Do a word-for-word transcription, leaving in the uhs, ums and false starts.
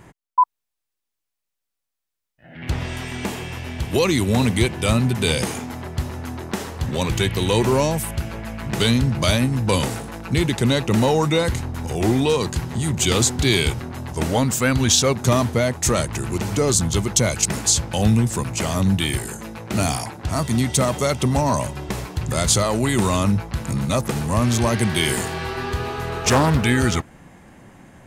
What do you want to get done today? Want to take the loader off? Bing, bang, boom. Need to connect a mower deck? Oh look, you just did. The One Family Subcompact Tractor with dozens of attachments, only from John Deere. Now, how can you top that tomorrow? That's how we run, and nothing runs like a Deere. John Deere is a